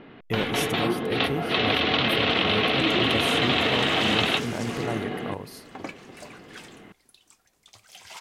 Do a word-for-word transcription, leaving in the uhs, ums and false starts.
Er ist rechteckig, nach oben verbreitert und das Schildhaupt läuft in ein Dreieck aus.